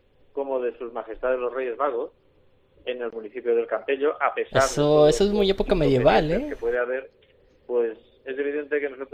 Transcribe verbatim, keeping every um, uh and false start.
como de sus majestades los Reyes Magos en el municipio del Campello, a pesar eso, de eso es muy época medieval, ¿eh? Que puede haber, pues es evidente que nosotros